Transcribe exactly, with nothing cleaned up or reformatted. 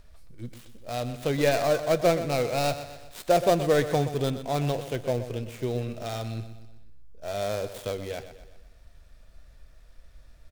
Um, so yeah, I, I don't know. Uh, Stefan's very confident. I'm not so confident, Sean. Um, uh, so yeah.